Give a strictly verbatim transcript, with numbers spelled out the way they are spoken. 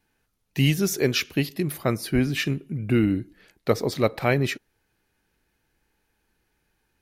Dieses entspricht dem französischen "deux", das aus lat.